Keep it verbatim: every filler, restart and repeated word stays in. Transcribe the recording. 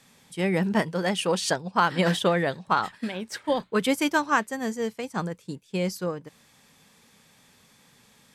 觉得人本都在说神话，没有说人话。没错，我觉得这段话真的是非常的体贴所有的